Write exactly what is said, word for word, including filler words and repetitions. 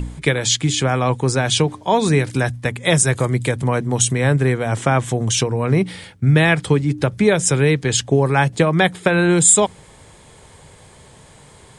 sikeres kisvállalkozások azért lettek ezek, amiket majd most mi Endrével fel fogunk sorolni, mert hogy itt a piacra lépés korlátja a megfelelő szak